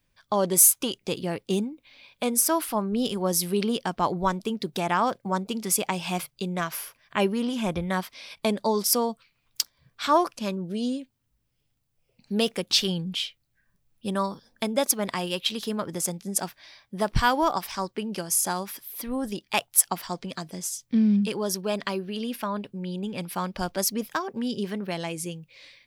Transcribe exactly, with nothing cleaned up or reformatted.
or the state that you're in. And so for me, it was really about wanting to get out, wanting to say, I have enough. I really had enough. And also, how can we make a change? You know, and that's when I actually came up with the sentence of the power of helping yourself through the acts of helping others. Mm. It was when I really found meaning and found purpose without me even realizing